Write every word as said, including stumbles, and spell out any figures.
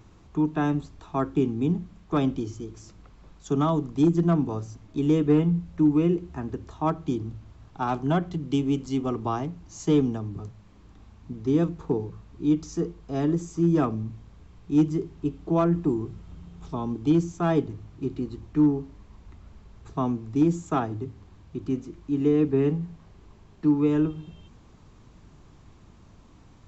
two times thirteen mean twenty-six. So now these numbers eleven, twelve and thirteen are not divisible by same number. Therefore, its L C M is equal to, from this side it is two, from this side it is eleven, twelve